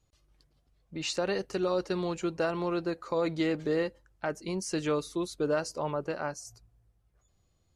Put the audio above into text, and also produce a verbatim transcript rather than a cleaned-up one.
بیشتر اطلاعات موجود در مورد کا گه به از این سه جاسوس به دست آمده است.